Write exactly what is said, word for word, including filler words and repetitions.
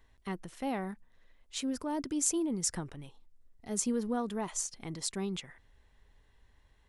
At the fair, she was glad to be seen in his company, as he was well dressed and a stranger.